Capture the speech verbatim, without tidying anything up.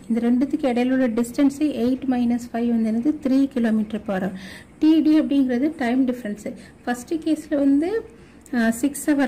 இந்த ரெண்டுத்துக்கு இடையில உள்ள டிஸ்டன்ஸ் எயிட் மைனஸ் ஃபைவ் வந்து three kilometre per hour. DD அப்படிங்கிறது டைம் டிஃபரன்ஸ். ஃபர்ஸ்ட் கேஸ்ல வந்து சிக்ஸ் ஹவர்